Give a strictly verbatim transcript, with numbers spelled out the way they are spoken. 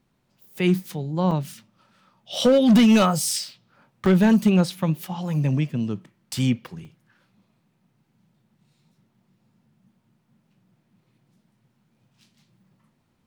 faithful love, holding us, preventing us from falling, then we can look deeply.